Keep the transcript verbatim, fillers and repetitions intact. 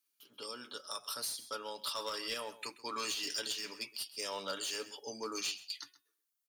Dold a principalement travaillé en topologie algébrique et en algèbre homologique.